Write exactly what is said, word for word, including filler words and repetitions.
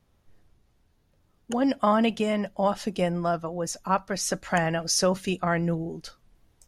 One on-again, off-again lover was opera soprano Sophie Arnould.